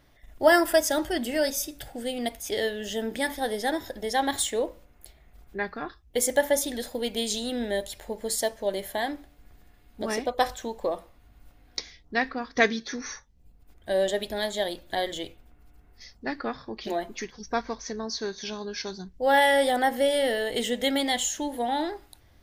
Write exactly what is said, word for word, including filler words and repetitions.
Ouais, en fait, c'est un peu dur ici de trouver une activité. J'aime bien faire des arts, des arts martiaux. D'accord? Et c'est pas facile de trouver des gyms euh, qui proposent ça pour les femmes. Donc c'est Ouais. pas partout, quoi. D'accord. T'habites où? Euh, j'habite en Algérie, à Alger. D'accord, ok. Ouais. Tu trouves pas forcément ce, ce genre de choses. Ouais, il y en avait, euh, et je déménage souvent.